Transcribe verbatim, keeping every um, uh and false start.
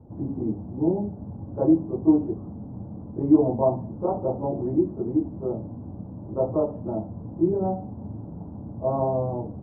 пяти дней количество точек приема банковских карт должно увеличиться, увеличиться достаточно сильно.